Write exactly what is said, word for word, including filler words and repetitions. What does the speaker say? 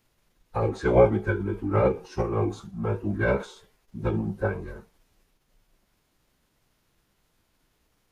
El seu hàbitat natural són els matollars de muntanya.